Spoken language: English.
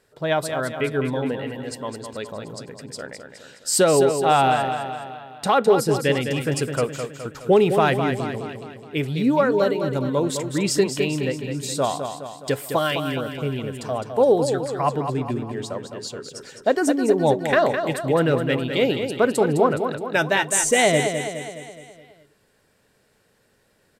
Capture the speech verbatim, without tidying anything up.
Playoffs, Playoffs are a bigger moment, and in this moment, his play calling was a bit concerning. So, uh, Todd Bowles has been a defensive coach for twenty-five years in the league. If you are letting the most recent game that you saw define your opinion of Todd Bowles, you're probably doing yourself a disservice. That doesn't mean it won't count. It's one of many games, but it's only one of them. Now, that said,